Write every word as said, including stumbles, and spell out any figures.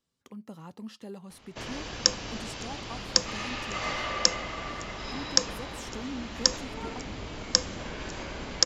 und Beratungsstelle hospitiert und ist dort auch fortwährend tätig. Gute sechs Stunden wirklich die